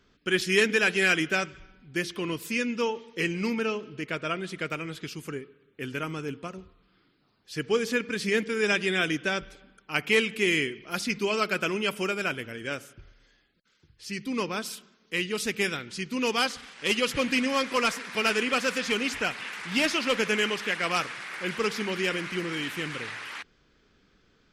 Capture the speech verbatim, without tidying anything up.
President de la Generalitat, desconociendo el número de catalanes y catalanas que sufre el drama del paro, ¿se puede ser presidente de la Generalitat aquel que ha situado a Cataluña fuera de la legalidad? Si tú no vas, ellos se quedan. Si tú no vas, ellos continúan con, las, con la deriva secesionista. Y eso es lo que tenemos que acabar el próximo día veintiuno de diciembre.